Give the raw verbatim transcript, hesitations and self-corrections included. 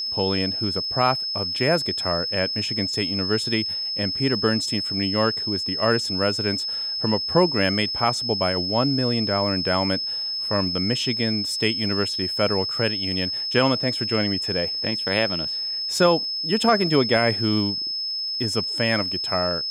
Polian, who's a prof of jazz guitar at Michigan State University, and Peter Bernstein from New York, who is the artist in residence from a program made possible by a one million dollars endowment from the Michigan State University Federal Credit Union. Gentlemen, thanks for joining me today. Thanks for having us. So you're talking to a guy who is a fan of guitar